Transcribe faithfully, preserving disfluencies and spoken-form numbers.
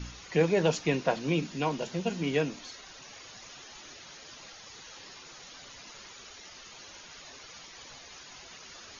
Creo que doscientos mil, no, doscientos millones.